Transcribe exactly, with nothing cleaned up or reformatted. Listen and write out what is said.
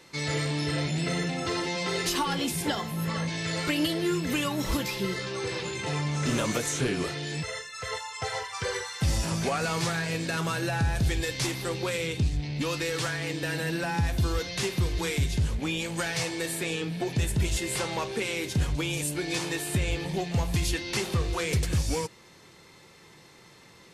Charlie Sloth, bringing you real hood heat. Number two. While I'm writing down my life in a different way, you're there writing down a life for a different wage. We ain't writing the same book, there's pictures on my page. We ain't swinging the same hook, my fish a different way. We're